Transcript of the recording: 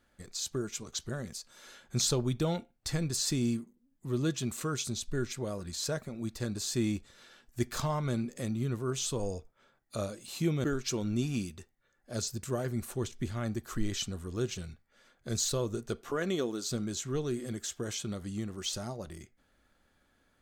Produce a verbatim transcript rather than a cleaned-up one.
spiritual experience. And so we don't tend to see religion first and spirituality second. We tend to see the common and universal uh, human spiritual need as the driving force behind the creation of religion. And so that the perennialism is really an expression of a universality.